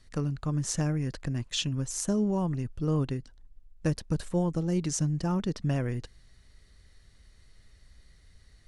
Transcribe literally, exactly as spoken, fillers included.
and commissariat connection was so warmly applauded that but for the lady's undoubted merit